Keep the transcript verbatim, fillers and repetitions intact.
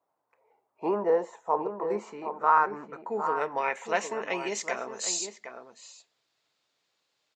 Hynders fan de polysje waarden bekûgele mei flessen en jiskamers.